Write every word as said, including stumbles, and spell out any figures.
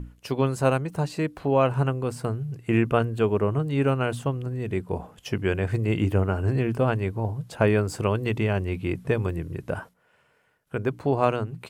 죽은 사람이 다시 부활하는 것은 일반적으로는 일어날 수 없는 일이고 주변에 흔히 일어나는 일도 아니고 자연스러운 일이 아니기 때문입니다. 그런데 부활은